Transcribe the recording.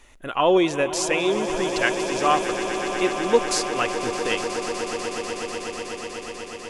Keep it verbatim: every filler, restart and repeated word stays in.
And always that same pretext is offered. It looks like the thing.